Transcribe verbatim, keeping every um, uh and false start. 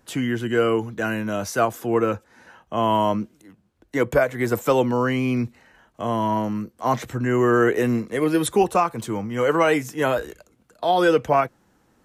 two years ago down in uh, South Florida. Um, you know, Patrick is a fellow Marine, um, entrepreneur, and it was it was cool talking to him. You know, everybody's, you know, all the other podcasts.